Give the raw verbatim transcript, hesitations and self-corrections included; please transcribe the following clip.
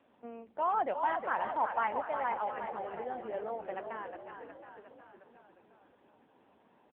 ก็เดี๋ยวค่อยผ่านแล้วต่อไปไม่เป็นไรเอาเป็นทางเรื่องเรือโลกไปละกัน